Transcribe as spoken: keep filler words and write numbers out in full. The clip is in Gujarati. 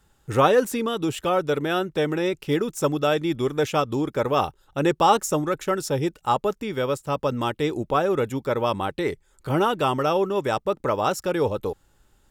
રાયલસીમા દુષ્કાળ દરમિયાન તેમણે ખેડૂત સમુદાયની દુર્દશા દૂર કરવા અને પાક સંરક્ષણ સહિત આપત્તિ વ્યવસ્થાપન માટે ઉપાયો રજૂ કરવા માટે ઘણા ગામડાઓનો વ્યાપક પ્રવાસ કર્યો હતો.